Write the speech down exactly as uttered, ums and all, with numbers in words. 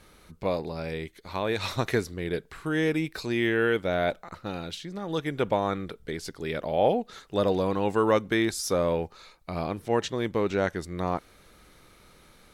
But, like, Hollyhock has made it pretty clear that uh, she's not looking to bond basically at all, let alone over Rugby. So, uh, unfortunately, BoJack is not